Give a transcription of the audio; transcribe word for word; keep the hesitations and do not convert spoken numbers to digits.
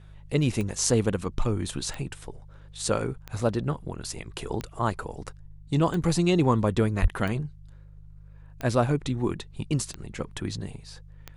Anything that savoured of a pose was hateful, so, as I did not want to see him killed, I called, "You're not impressing anyone by doing that, Crane." As I hoped he would, he instantly dropped to his knees.